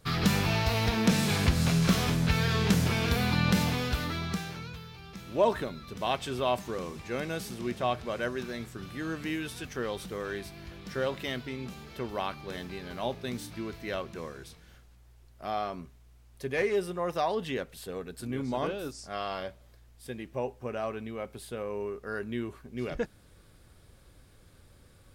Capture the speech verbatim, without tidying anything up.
Welcome to Botches Off-Road. Join us as we talk about everything from gear reviews to trail stories, trail camping to rock landing, and all things to do with the outdoors. Um, today is a Northology episode. It's a new yes, month. It is. Uh, Cindy Pope put out a new episode, or a new new episode.